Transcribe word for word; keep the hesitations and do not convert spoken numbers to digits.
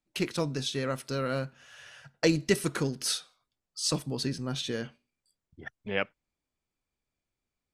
kicked on this year after uh, a difficult sophomore season last year. Yeah. Yep.